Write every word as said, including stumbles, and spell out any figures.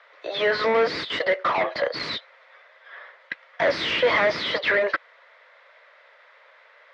useless to the Countess, as she has to drink